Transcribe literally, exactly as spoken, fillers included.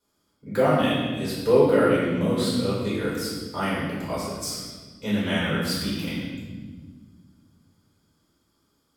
Garnet is bogarting most of the Earth's iron deposits, in a manner of speaking.